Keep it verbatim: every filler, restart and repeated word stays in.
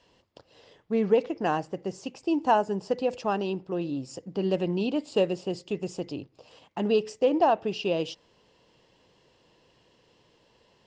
We recognize that the sixteen thousand City of Tshwane employees deliver needed services to the city, and we extend our appreciation